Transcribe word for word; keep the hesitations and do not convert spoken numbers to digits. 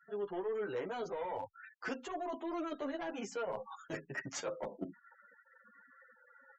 가지고 도로를 내면서 그쪽으로 뚫으면 또 회답이 있어요. 그쵸?